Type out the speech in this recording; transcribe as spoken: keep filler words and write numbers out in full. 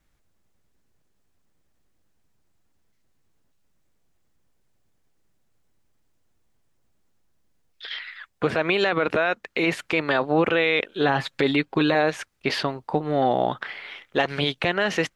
Pues a mí la verdad es que me aburre las películas que son como las mexicanas, es-